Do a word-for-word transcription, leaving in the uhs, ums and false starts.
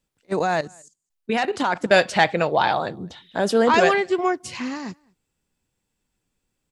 It was. We hadn't talked about tech in a while, and I was really into I it. I want to do more tech.